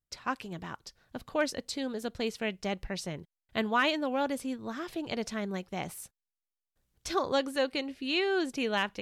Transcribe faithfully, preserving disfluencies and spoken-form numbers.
talking about? Of course, a tomb is a place for a dead person. And why in the world is he laughing at a time like this? Don't look so confused, he laughed